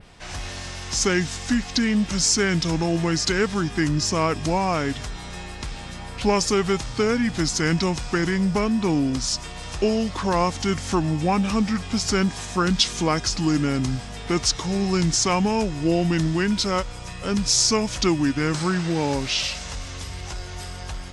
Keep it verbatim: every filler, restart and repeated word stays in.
Save fifteen percent on almost everything site-wide. Plus over thirty percent off bedding bundles. All crafted from one hundred percent French flax linen. That's cool in summer, warm in winter, and softer with every wash.